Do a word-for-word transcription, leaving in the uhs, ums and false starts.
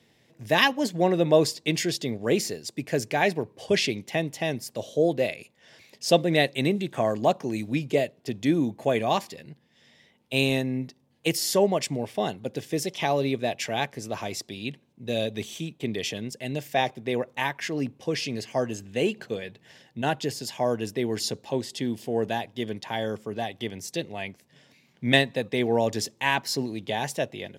That was one of the most interesting races because guys were pushing ten tenths the whole day, something that in IndyCar, luckily, we get to do quite often. And it's so much more fun. But the physicality of that track, because of the high speed, the the heat conditions, and the fact that they were actually pushing as hard as they could, not just as hard as they were supposed to for that given tire, for that given stint length, meant that they were all just absolutely gassed at the end of it.